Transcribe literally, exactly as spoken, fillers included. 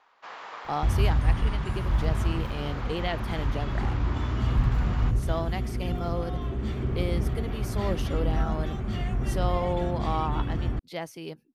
Uh, so yeah, I'm actually going to be giving Jesse an eight out of ten in Gem Grab. So next game mode is going to be Solo Showdown. So, uh, I mean, Jesse,